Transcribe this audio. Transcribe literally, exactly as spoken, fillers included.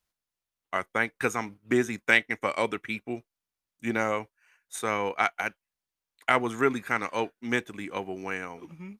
Or think 'cause I'm busy thinking for other people, you know? So I I I was really kinda o mentally overwhelmed. Mhm.